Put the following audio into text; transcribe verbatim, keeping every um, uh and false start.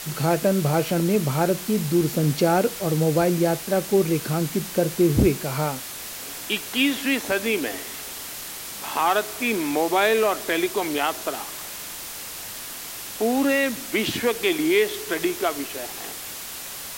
उद्घाटन भाषण में भारत की दूरसंचार और मोबाइल यात्रा को रेखांकित करते हुए कहा, इक्कीसवीं सदी में भारत की मोबाइल और टेलीकॉम यात्रा पूरे विश्व के लिए स्टडी का विषय है।